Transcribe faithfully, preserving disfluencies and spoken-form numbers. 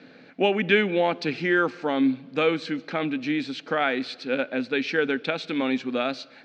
Well, we do want to hear from those who've come to Jesus Christ uh, as they share their testimonies with us.